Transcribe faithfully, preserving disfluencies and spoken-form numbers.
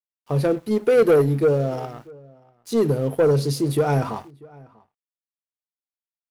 好像必备的一个技能或者是兴趣爱好。